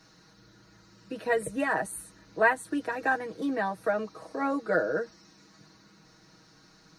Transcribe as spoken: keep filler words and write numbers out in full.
Because yes, last week I got an email from Kroger